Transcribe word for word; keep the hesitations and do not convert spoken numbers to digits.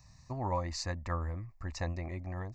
Gilroy, said Durham, pretending ignorance.